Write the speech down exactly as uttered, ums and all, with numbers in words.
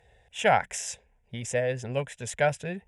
"Shucks," he says and looks disgusted.